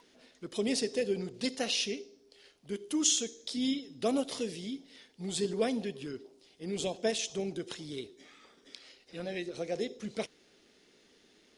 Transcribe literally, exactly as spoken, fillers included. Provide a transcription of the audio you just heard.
Le premier, c'était de nous détacher de tout ce qui, dans notre vie, nous éloigne de Dieu et nous empêche donc de prier. Et on avait regardé plus particulièrement